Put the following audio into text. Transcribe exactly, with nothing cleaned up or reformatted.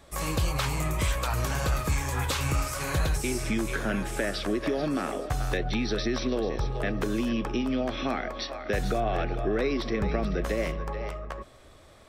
If you confess with your mouth that Jesus is Lord and believe in your heart that God raised him from the dead,